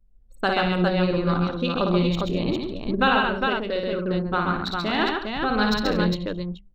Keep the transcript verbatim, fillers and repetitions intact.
Stawiamy stawiamy równości, odjąć dziewięć. dwa razy z tego dwanaście, dwanaście odjąć